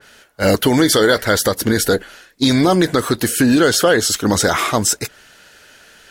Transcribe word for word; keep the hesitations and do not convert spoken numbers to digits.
Eh, Tornving sa ju rätt, här statsminister. Innan nittonhundrasjuttiofyra i Sverige så skulle man säga hans